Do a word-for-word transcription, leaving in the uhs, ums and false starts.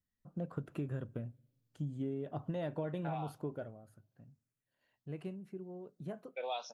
अपने खुद के घर पे कि ये अपने अकॉर्डिंग हम हाँ, उसको करवा सकते हैं। लेकिन फिर वो या तो करवा